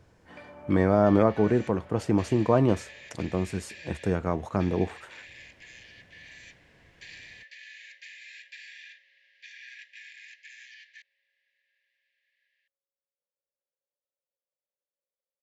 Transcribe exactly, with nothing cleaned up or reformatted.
Me va, me va a cubrir por los próximos cinco años. Entonces estoy acá buscando. Uf.